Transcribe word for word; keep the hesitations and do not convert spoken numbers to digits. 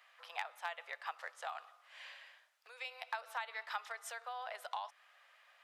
Looking outside of your comfort zone. Moving outside of your comfort circle is also